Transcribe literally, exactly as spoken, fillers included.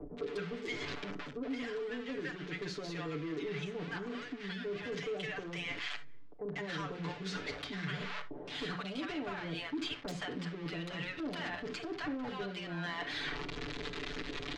Vi, vi använder ju väldigt mycket sociala medier innan. Jag tänker att det är en halv gång så mycket. Och det kan vi bara ge tipset du där ute. Titta på din